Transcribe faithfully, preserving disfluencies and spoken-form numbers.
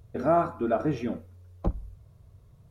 Rare de la région.